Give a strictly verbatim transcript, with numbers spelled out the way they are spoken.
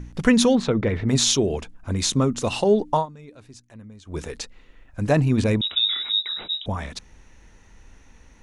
The prince also gave him his sword, and he smote the whole army of his enemies with it, and then he was able to be quiet.